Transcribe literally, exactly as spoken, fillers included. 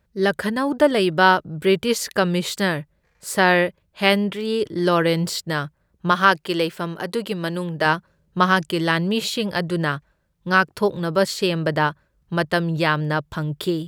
ꯂꯈꯅꯧꯗ ꯂꯩꯕ British commissioner sir Henry ꯂꯣꯔꯦꯟꯁꯅ ꯃꯍꯥꯛꯀꯤ ꯂꯩꯐꯝ ꯑꯗꯨꯒꯤ ꯃꯅꯨꯡꯗ ꯃꯍꯥꯛꯀꯤ ꯂꯥꯟꯃꯤꯁꯤꯡ ꯑꯗꯨꯅ ꯉꯥꯛꯊꯣꯛꯅꯕ ꯁꯦꯝꯕꯗ ꯃꯇꯝ ꯌꯥꯝꯅ ꯐꯪꯈꯤ꯫